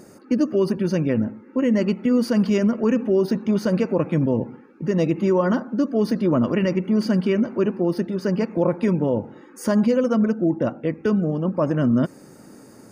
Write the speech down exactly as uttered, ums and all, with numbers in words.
ഇത് പോസിറ്റീവ് സംഖ്യയാണ്. ഒരു നെഗറ്റീവ് സംഖ്യയിൽ നിന്ന് ഒരു പോസിറ്റീവ് സംഖ്യ കുറയ്ക്കുമ്പോൾ ഇത് നെഗറ്റീവാണ്, ഇത് പോസിറ്റീവാണ്. ഒരു നെഗറ്റീവ് സംഖ്യയിൽ നിന്ന് ഒരു പോസിറ്റീവ് സംഖ്യ കുറയ്ക്കുമ്പോൾ സംഖ്യകൾ തമ്മിൽ കൂട്ടുക. എട്ടും മൂന്നും പതിനൊന്ന്.